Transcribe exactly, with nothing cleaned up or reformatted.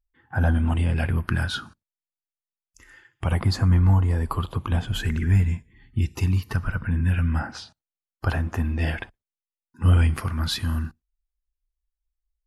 a la memoria de largo plazo, para que esa memoria de corto plazo se libere y esté lista para aprender más, para entender nueva información.